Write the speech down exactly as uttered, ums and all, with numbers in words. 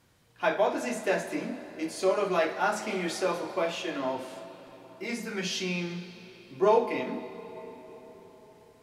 Hypothesis testing, it's sort of like asking yourself a question of, is the machine broken